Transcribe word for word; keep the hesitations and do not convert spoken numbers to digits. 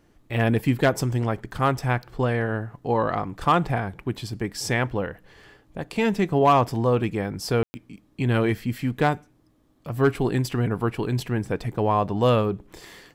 And if you've got something like the Kontakt player or um, Kontakt, which is a big sampler, that can take a while to load again. So, you know, if, if you've got a virtual instrument or virtual instruments that take a while to load,